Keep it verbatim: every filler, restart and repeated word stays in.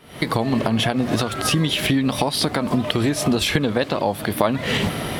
gekommen und anscheinend ist auch ziemlich vielen Rostockern und Touristen das schöne Wetter aufgefallen.